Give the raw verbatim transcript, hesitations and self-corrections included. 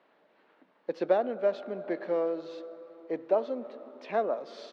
It's a bad investment because it doesn't tell us